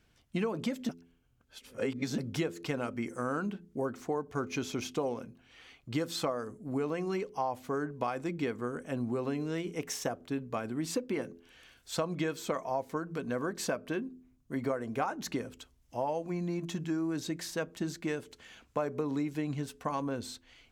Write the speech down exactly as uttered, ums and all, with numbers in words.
You know, a gift is a gift cannot be earned, worked for, purchased, or stolen. Gifts are willingly offered by the giver and willingly accepted by the recipient. Some gifts are offered but never accepted. Regarding God's gift, all we need to do is accept His gift by believing His promise.